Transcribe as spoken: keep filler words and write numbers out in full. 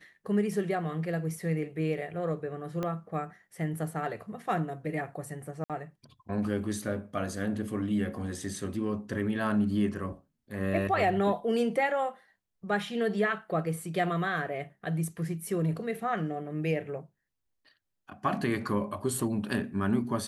Come risolviamo anche la questione del bere? Loro bevono solo acqua senza sale. Come fanno a bere acqua senza sale? Comunque questa è palesemente follia, è come se stessero tipo tremila anni dietro. E poi Eh, hanno un intero bacino di acqua che si chiama mare a disposizione. Come fanno a non berlo? A parte che ecco, a questo punto, eh, ma noi qua